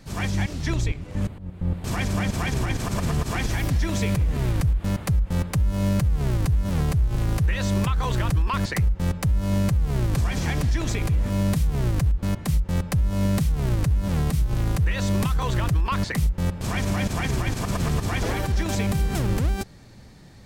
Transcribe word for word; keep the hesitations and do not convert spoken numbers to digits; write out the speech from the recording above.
Fresh and juicy. Fresh, fresh, fresh, fresh, fresh and juicy. This Mako's got moxie. Fresh and juicy. This Mako's got moxie. Fresh, fresh, fresh, fresh, fresh and juicy.